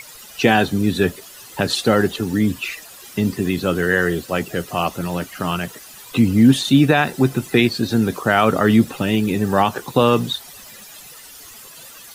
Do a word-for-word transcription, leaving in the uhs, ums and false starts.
jazz music has started to reach into these other areas like hip hop and electronic. Do you see that with the faces in the crowd? Are you playing in rock clubs?